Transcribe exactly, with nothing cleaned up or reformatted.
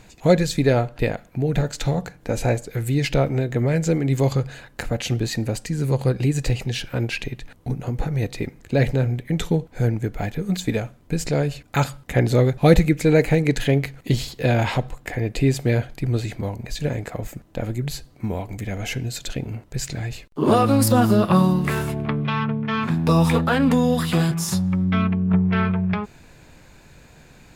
Heute ist wieder der Montagstalk, das heißt, wir starten gemeinsam in die Woche, quatschen ein bisschen, was diese Woche lesetechnisch ansteht und noch ein paar mehr Themen. Gleich nach dem Intro hören wir beide uns wieder. Bis gleich. Ach, keine Sorge, heute gibt es leider kein Getränk. Ich äh, habe keine Tees mehr, die muss ich morgen erst wieder einkaufen. Dafür gibt es morgen wieder was Schönes zu trinken. Bis gleich. Morgens wache auf, brauche ein Buch jetzt.